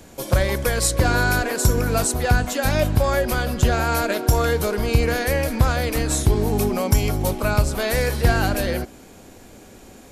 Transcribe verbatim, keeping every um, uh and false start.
Potrei pescare sulla spiaggia e poi mangiare e poi dormire, mai nessuno mi potrà svegliare.